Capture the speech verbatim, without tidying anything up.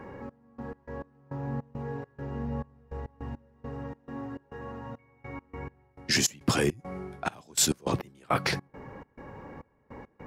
Je suis prêt à recevoir des miracles.